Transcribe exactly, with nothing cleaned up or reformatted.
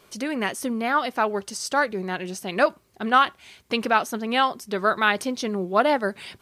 to doing that. So now if I were to start doing that and just say, nope, I'm not, think about something else, divert my attention, whatever,